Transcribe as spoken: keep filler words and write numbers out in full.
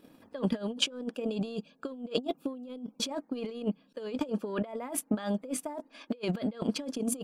Tổng thống John Kennedy cùng đệ nhất phu nhân Jacqueline tới thành phố Dallas, bang Texas để vận động cho chiến dịch